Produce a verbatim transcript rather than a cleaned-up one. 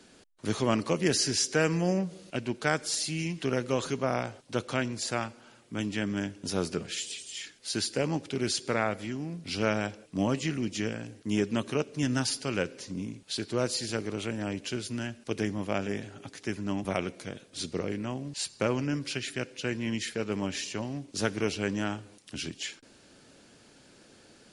Wychowankowie systemu edukacji, którego chyba do końca będziemy zazdrościć. Systemu, który sprawił, że młodzi ludzie, niejednokrotnie nastoletni, w sytuacji zagrożenia ojczyzny podejmowali aktywną walkę zbrojną z pełnym przeświadczeniem i świadomością zagrożenia życia.